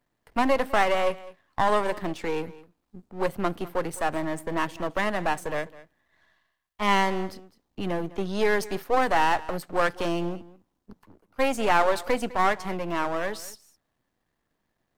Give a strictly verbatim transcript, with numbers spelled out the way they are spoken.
Monday to Friday, all over the country, with Monkey forty-seven as the national brand ambassador. And, you know, the years before that, I was working crazy hours, crazy bartending hours,